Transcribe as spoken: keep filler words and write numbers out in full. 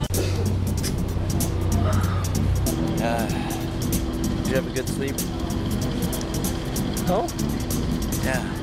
Uh, did you have a good sleep? Oh? Yeah.